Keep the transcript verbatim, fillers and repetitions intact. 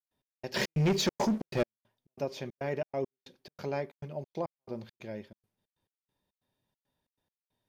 Het ging niet zo goed met hem nadat zijn beide ouders tegelijk hun ontslag hadden gekregen.